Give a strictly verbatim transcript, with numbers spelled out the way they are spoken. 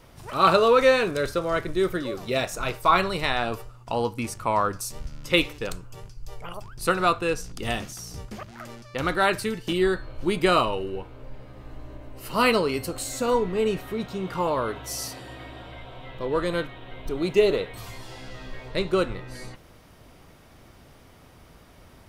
Ah, hello again! There's still more I can do for you. Yes, I finally have all of these cards. Take them. Certain about this? Yes. Get my gratitude? Here we go. Finally, it took so many freaking cards. But we're gonna... We did it. Thank goodness.